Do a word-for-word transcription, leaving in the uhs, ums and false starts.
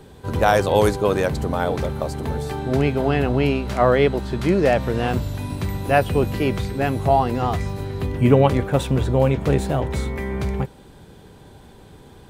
The guys always go the extra mile with our customers. When we go in and we are able to do that for them, that's what keeps them calling us. You don't want your customers to go anyplace else.